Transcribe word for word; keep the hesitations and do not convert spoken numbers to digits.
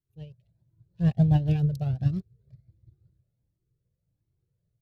like patent leather on the bottom.